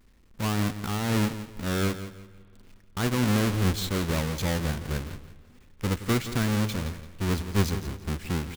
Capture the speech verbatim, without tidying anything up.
Why, I, er, I don't know him so well as all that, Lily. For the first time in his life, he was visibly confused.